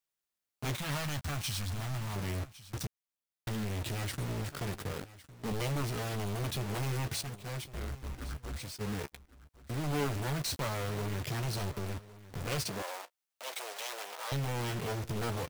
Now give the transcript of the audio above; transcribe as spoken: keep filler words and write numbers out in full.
Make your holiday purchases non-holiday using cash money or credit card. The members earn a limited one hundred percent cash back on every purchase they make. Your rewards won't expire when your account is open. And best of all, make it a game of online over the level